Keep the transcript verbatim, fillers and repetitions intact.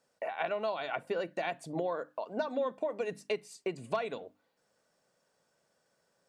I don't know. I, I feel like that's more, not more important, but it's it's it's vital.